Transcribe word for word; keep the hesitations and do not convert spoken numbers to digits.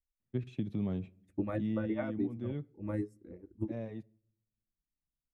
divertido e tudo mais. Tipo, mais E o variáveis, não? modelo Ou mais, é, vo- é,